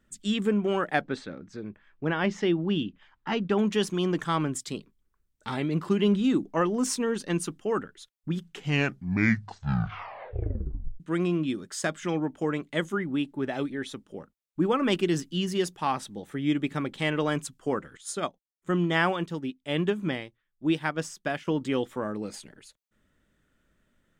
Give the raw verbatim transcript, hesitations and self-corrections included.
even more episodes. And when I say we, I don't just mean the Commons team. I'm including you, our listeners and supporters. We can't make this. Bringing you exceptional reporting every week without your support. We want to make it as easy as possible for you to become a Canadaland supporter. So, from now until the end of May, we have a special deal for our listeners.